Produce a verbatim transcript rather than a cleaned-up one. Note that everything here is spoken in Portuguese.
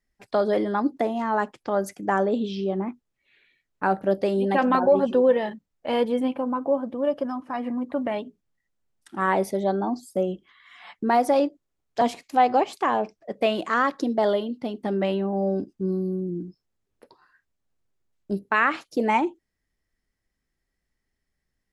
lactose, ele não tem a lactose que dá alergia, né? A Dizem que proteína é que dá uma alergia. gordura. É, dizem que é uma gordura que não faz muito bem. Ah, isso eu já não sei. Mas aí acho que tu vai gostar. Tem, ah, aqui em Belém tem também um, um, um parque, né?